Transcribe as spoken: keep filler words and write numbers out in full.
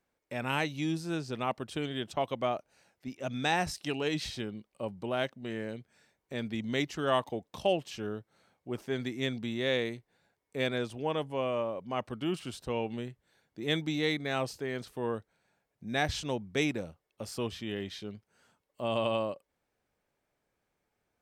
and I use it as an opportunity to talk about the emasculation of black men and the matriarchal culture within the N B A. And as one of uh, my producers told me, the N B A now stands for National Beta Association. Uh,